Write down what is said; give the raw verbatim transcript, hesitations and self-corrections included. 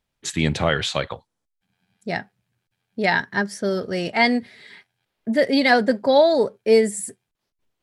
the entire cycle. Yeah. Yeah, absolutely. And the, you know, the goal is